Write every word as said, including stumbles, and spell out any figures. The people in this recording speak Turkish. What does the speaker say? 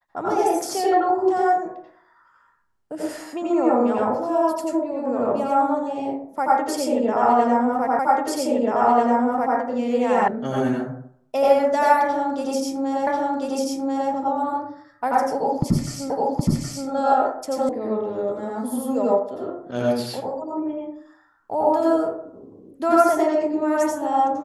Ama Eskişehir'de okurken öf, bilmiyorum ya, okul hayatı çok yoruyor. Bir an hani farklı bir şehirde ailemden farklı, farklı bir şehirde ailemden farklı bir yere geldim. Aynen. Ev derken geçinme, derken geçinme falan, artık okul çıkışında, okul çıkışında çalışıyordu. Yani huzur yoktu. Evet. O, hani, orada dört senelik üniversite hayatım